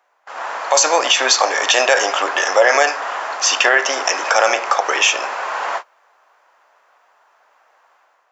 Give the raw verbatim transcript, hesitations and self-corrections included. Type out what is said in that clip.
Possible issues on the agenda include the environment, security, and economic cooperation.